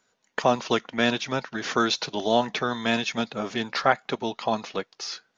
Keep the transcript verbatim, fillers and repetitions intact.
Conflict management refers to the long-term management of intractable conflicts.